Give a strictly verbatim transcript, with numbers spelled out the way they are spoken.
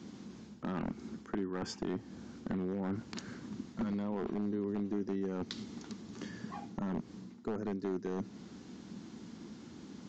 um, pretty rusty and worn. And now what we're going to do, we're going to do the, uh, um, go ahead and do the